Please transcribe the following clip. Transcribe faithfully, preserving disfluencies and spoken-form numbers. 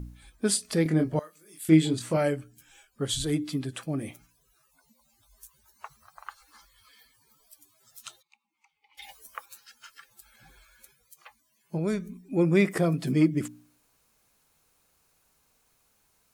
This is taken in part from Ephesians five, verses eighteen to twenty. When we when we come to meet before